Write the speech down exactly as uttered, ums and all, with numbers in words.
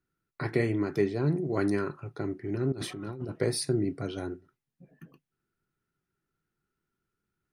Aquell mateix any guanyà el Campionat nacional de pes semipesant.